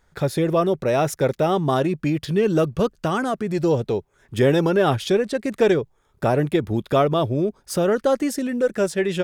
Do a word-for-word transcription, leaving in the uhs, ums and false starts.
ખસેડવાનો પ્રયાસ કરતાં મારી પીઠને લગભગ તાણ આપી દીધો હતો, જેણે મને આશ્ચર્યચકિત કર્યો, કારણ કે ભૂતકાળમાં હું સરળતાથી સિલિન્ડર ખસેડી શકતો.